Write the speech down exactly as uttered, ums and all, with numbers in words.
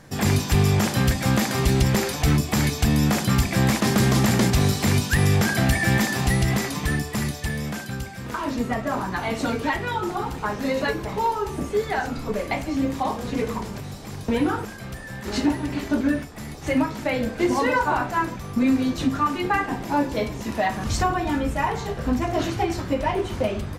Ah, je les adore, Anna. Elles sont sur le canon, non? Ah, je les aime trop aussi. Elles sont trop belles. Est-ce que je les prends? Je les prends. Mais mince, j'ai pas ma carte bleue. C'est moi qui paye. T'es sûre? Oui, oui, tu me prends un PayPal. Ok, super. Je t'ai envoyé un message, comme ça t'as juste à aller sur PayPal et tu payes.